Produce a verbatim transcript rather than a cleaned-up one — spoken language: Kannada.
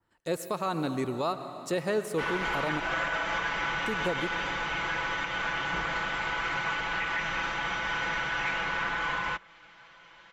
ಎಸ್ಫಹಾನ್ನಲ್ಲಿರುವ ಚೆಹೆಲ್ ಸೊಟುನ್ ಅರಮನೆ ಪ್ರಸಿದ್ಧ